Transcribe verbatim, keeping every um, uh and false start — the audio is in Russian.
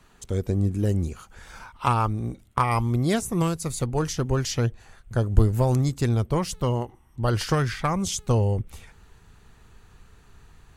что это не для них. А, а мне становится все больше и больше как бы волнительно то, что большой шанс, что